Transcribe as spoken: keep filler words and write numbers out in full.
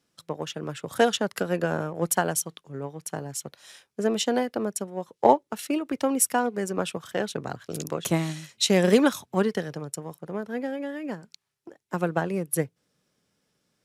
בראש על משהו אחר שאת כרגע רוצה לעשות או לא רוצה לעשות. וזה משנה את המצב רוח, או אפילו פתאום נזכרת באיזה משהו אחר שבא לך ללבוש, כן. שהרים לך עוד יותר את המצב רוח, ואת אומרת, רגע, רגע, רגע, אבל בא לי את זה.